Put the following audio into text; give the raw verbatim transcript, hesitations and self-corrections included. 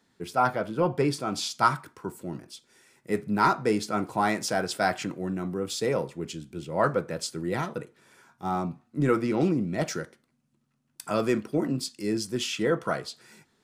Their stock options, it's all based on stock performance. It's not based on client satisfaction or number of sales, which is bizarre, but that's the reality. Um, you know, the only metric of importance is the share price.